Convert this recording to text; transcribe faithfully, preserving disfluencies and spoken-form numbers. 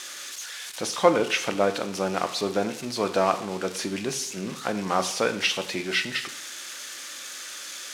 Das College verleiht an seine Absolventen, Soldaten oder Zivilisten einen Master in strategischen Studien.